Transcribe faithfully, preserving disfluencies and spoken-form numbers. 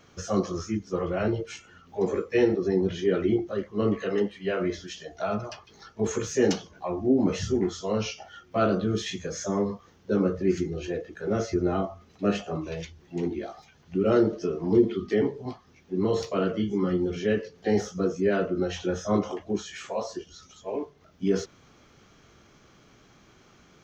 de resíduos orgânicos, convertendo-os em energia limpa, economicamente viável e sustentável, oferecendo algumas soluções para a diversificação da matriz energética nacional, mas também mundial. Durante muito tempo, o nosso paradigma energético tem se baseado na extração de recursos fósseis do subsolo e a